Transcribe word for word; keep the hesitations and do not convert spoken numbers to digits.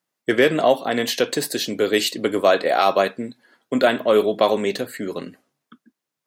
Wir werden auch einen statistischen Bericht über Gewalt erarbeiten und ein Eurobarometer führen.